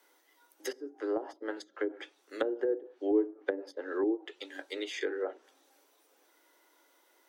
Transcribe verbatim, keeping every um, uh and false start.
This is the last manuscript Mildred Worth Benson wrote in her initial run.